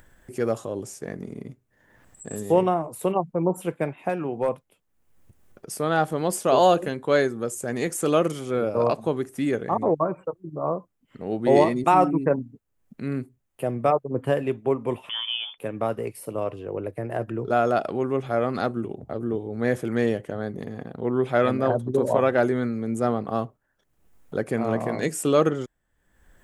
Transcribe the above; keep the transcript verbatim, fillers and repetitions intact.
كده خالص يعني. يعني صنع صنع في مصر كان حلو برضه. صنع في مصر اه كان كويس، بس يعني اكس لارج اللي هو اقوى بكتير اه يعني. هو عايز شغال اه وبي هو يعني بعده في كان امم كان بعده متهيألي بلبل حيران، كان بعد اكس لارج ولا كان قبله؟ لا لا، بلبل حيران قبله قبله مية في المية كمان يعني. بلبل حيران كان ده كنت قبله اه بتفرج عليه من من زمن اه لكن لكن اه اكس لارج